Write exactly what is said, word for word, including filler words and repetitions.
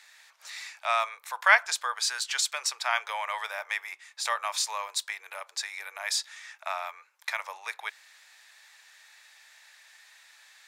Um, for practice purposes, just spend some time going over that, maybe starting off slow and speeding it up until you get a nice um, kind of a liquid